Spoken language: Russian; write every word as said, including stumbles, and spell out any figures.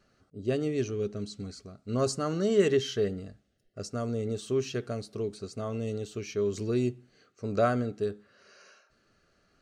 Я не вижу в этом смысла. Но основные решения, основные несущие конструкции, основные несущие узлы, фундаменты,